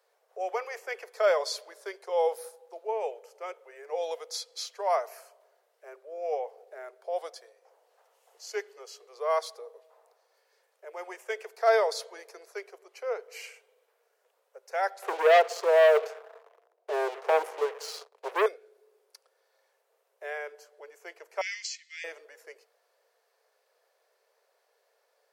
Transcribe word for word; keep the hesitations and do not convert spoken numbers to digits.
Or when we think of chaos, we think of the world, don't we, in all of its strife and war and poverty, and sickness and disaster. And when we think of chaos, we can think of the church, attacked from the outside and conflicts within. And when you think of chaos, you may even be thinking